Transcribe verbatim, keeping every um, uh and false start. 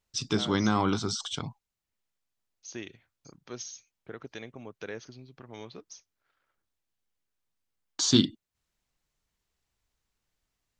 Si te Ah, suena o sí, los has escuchado. sí. Pues creo que tienen como tres que son súper famosos. Sí,